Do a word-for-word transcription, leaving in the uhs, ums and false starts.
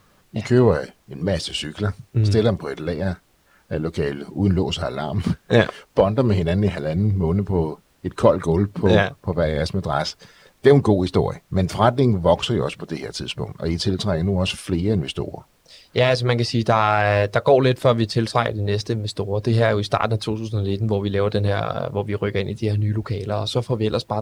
I ja. køber en masse cykler, mm. stiller dem på et lager af lokale, uden lås og alarm, ja. bonder med hinanden i halvanden måned på et koldt gulv på, ja. på hver jeres madras. Det er en god historie, men forretningen vokser jo også på det her tidspunkt, og I tiltrækker nu også flere investorer. Ja, altså man kan sige, der der går lidt før vi tiltrækker de næste investorer. Det her er jo i starten af to tusind nitten, hvor vi laver den her, hvor vi rykker ind i de her nye lokaler, og så får vi ellers bare